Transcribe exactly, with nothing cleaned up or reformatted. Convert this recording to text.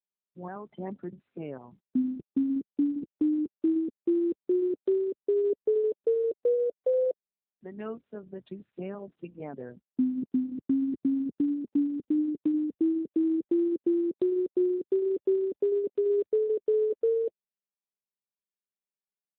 Well-tempered scale. The notes of the two scales together.